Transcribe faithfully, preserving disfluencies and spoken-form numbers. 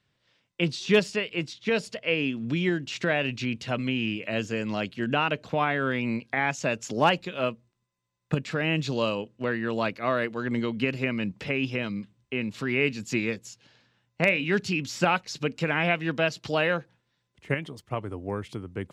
It's just a, it's just a weird strategy to me, as in, like, you're not acquiring assets like a Pietrangelo where you're like, all right, we're going to go get him and pay him in free agency. It's, hey, your team sucks, but can I have your best player? Pietrangelo's probably the worst of the big